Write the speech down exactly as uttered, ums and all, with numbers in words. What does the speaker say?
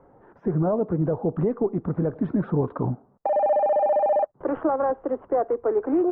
Сигналы про недахоп лекаў і профілактычных сродкаў. Пришла врач тридцать пятой поликлиники.